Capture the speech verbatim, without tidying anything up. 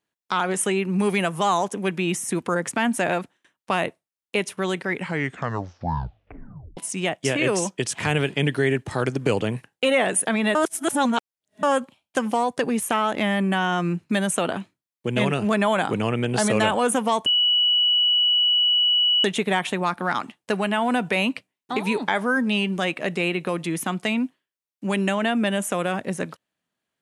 obviously moving a vault would be super expensive, but it's really great how you kind of it's yet yeah, too. It's, it's kind of an integrated part of the building. It is. I mean, it's the, the, the vault that we saw in um, Minnesota. Winona. In Winona. Winona, Minnesota. I mean, that was a vault that you could actually walk around. The Winona Bank, oh. if you ever need like a day to go do something, Winona, Minnesota is a